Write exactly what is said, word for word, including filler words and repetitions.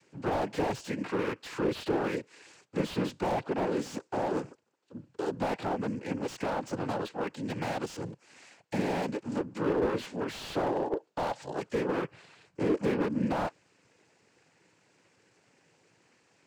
Broadcasting for a true story. This was back when I was uh, back home in, in Wisconsin, and I was working in Madison, and the Brewers were so awful. Like they were, they, they would not